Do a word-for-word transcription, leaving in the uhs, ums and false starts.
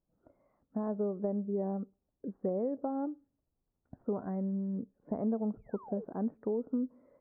Also wenn wir selber so einen Veränderungsprozess anstoßen,